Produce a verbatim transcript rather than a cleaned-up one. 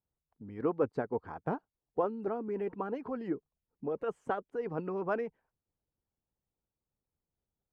मेरो बच्चाको खाता पन्ध्र मिनेटमा नै खोलियो। म त साँच्चै भन्नु हो भने